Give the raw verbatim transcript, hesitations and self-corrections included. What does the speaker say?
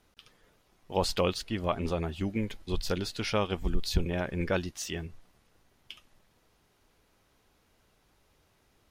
Roßdolski war in seiner Jugend sozialistischer Revolutionär in Galizien.